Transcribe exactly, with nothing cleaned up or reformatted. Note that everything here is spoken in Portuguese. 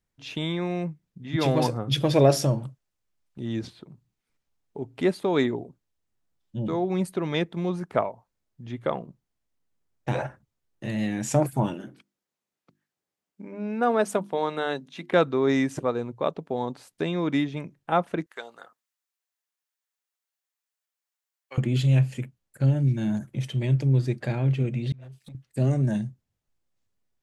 Tinho de De, conso- honra. de consolação. Isso. O que sou eu? Hum, Sou um instrumento musical. Dica um. tá. É, sanfona. Não é sanfona. Dica dois, valendo quatro pontos. Tem origem africana. Origem africana. Instrumento musical de origem africana.